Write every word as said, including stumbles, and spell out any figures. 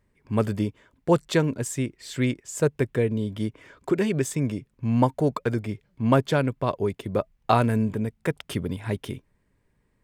ꯃꯗꯨꯗꯤ ꯄꯣꯠꯆꯪ ꯑꯁꯤ ꯁ꯭ꯔꯤ ꯁꯇꯀꯔꯅꯤꯒꯤ ꯈꯨꯠꯍꯩꯕꯁꯤꯡꯒꯤ ꯃꯀꯣꯛ ꯑꯗꯨꯒꯤ ꯃꯆꯥꯅꯨꯄꯥ ꯑꯣꯏꯈꯤꯕ ꯑꯥꯅꯟꯗꯅ ꯀꯠꯈꯤꯕꯅꯤ ꯍꯥꯏꯈꯤ꯫